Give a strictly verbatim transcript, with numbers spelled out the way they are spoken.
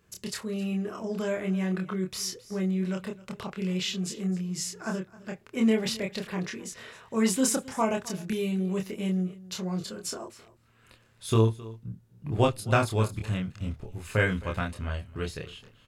between older and younger groups when you look at the populations in these other, like in their respective countries? Or is this a product of being within Toronto itself? So what that's what became impo- very important in my research.